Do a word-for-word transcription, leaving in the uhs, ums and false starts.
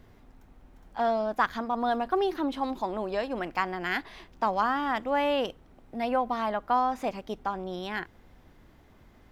เอ่อจากคำประเมินมันก็มีคำชมของหนูเยอะอยู่เหมือนกันนะนะแต่ว่าด้วยนโยบายแล้วก็เศรษฐกิจตอนนี้อะ